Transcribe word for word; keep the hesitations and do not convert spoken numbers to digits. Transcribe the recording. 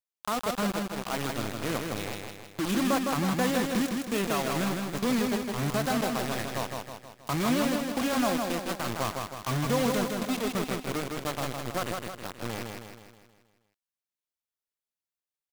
파악하는 것을 알려드리는데요. 그 이른바 당사의 뉴스에 나오는 고등일보 당사장과 관련해서 강영훈 코리아나우스의 사장과 강정호 전 티비조선 대표를 수사단 조사를 했습니다.